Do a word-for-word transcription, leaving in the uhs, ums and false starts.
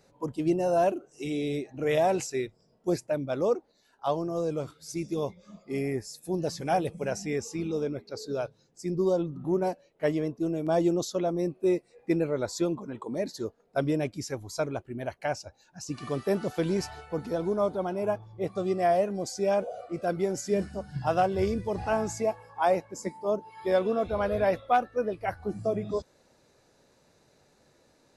porque viene a dar eh, realce, puesta en valor a uno de los sitios eh, fundacionales, por así decirlo, de nuestra ciudad. Sin duda alguna, calle veintiuno de mayo no solamente tiene relación con el comercio, también aquí se esbozaron las primeras casas. Así que contento, feliz, porque de alguna u otra manera esto viene a hermosear y también, cierto, a darle importancia a este sector que de alguna u otra manera es parte del casco histórico